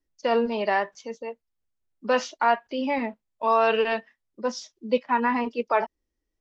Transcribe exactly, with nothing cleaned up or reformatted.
चल नहीं रहा अच्छे से। बस आती हैं और बस दिखाना है कि पढ़ा